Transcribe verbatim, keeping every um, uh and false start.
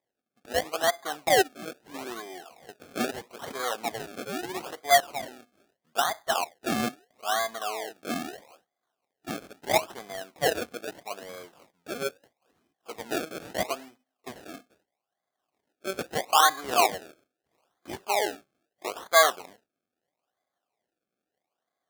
People were starving.